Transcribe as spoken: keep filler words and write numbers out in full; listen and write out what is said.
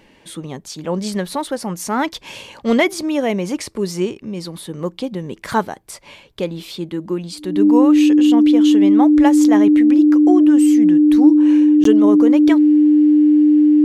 souvient-il. En dix-neuf cent soixante-cinq, on admirait mes exposés, mais on se moquait de mes cravates. Qualifié de gaulliste de gauche, Jean-Pierre Chevènement place la République au-dessus de tout. Je ne me reconnais qu'un